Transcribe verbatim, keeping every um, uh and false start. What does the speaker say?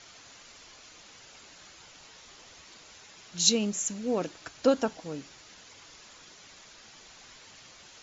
джеймс уорд кто такой